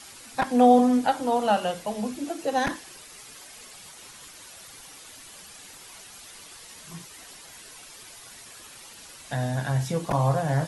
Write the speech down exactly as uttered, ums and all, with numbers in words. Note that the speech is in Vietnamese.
Arnold Arnold là là công bố chính thức cái đó. À, à siêu khó đó hả?